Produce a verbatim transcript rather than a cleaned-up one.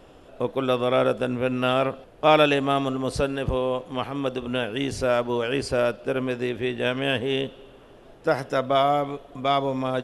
وكل ضلالة في النار. قال الإمام المصنف محمد بن عيسى أبو عيسى الترمذي في جامعه تحت باب باب ما